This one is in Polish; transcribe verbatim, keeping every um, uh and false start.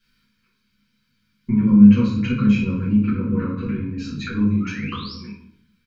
Nie mamy czasu czekać na wyniki laboratoryjnej socjologii czy ekonomii